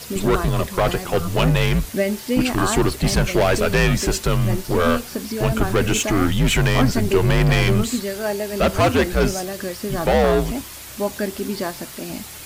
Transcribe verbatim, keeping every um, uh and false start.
was working on a project called OneName, which was a sort of decentralized identity system where one could register usernames and domain names. That project has evolved